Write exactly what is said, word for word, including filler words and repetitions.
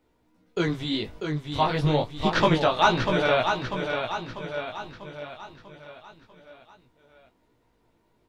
Irgendwie, irgendwie. Frag ich nur, wie komme ich da ran? Komm ich da ran? Komm ich da ran? Komm ich da ran? Komm ich da ran? Komm ich da ran?